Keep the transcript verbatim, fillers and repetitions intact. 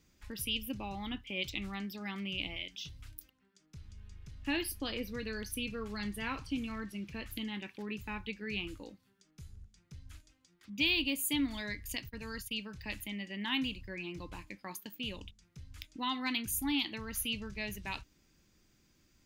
receives the ball on a pitch and runs around the edge. Post play is where the receiver runs out ten yards and cuts in at a forty-five degree angle. Dig is similar except for the receiver cuts in at a ninety degree angle back across the field. While running slant, the receiver goes about